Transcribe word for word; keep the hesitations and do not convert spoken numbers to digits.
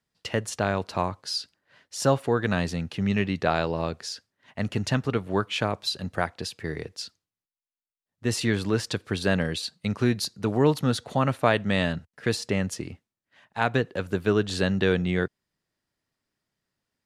TED-style talks, self-organizing community dialogues, and contemplative workshops and practice periods. This year's list of presenters includes the world's most quantified man, Chris Dancy, abbot of the Village Zendo in New York,